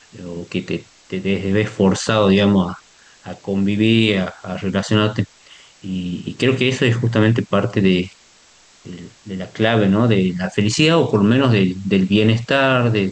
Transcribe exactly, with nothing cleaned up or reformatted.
o que te, te, te ves forzado, digamos, a, a convivir, a, a relacionarte. Y, y creo que eso es justamente parte de, de- de la clave, ¿no? De la felicidad o por lo menos del del bienestar,